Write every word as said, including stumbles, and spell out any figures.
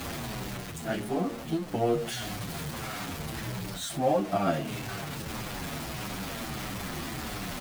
I will import small I.